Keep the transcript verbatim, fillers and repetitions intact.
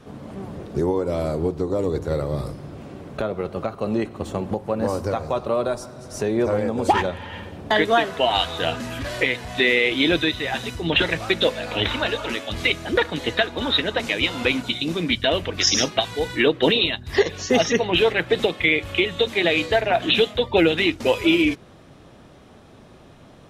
Y vos, la, vos tocás lo que está grabado. Claro, pero tocas con discos, son, vos pones, no, estás cuatro horas seguido poniendo música. ¿Qué te pasa? Este, y el otro dice, así como yo respeto, por encima el otro le contesta, anda a contestar, ¿cómo se nota que habían veinticinco invitados? Porque si no, Papo lo ponía. Sí, así sí. Como yo respeto que, que él toque la guitarra, yo toco los discos y...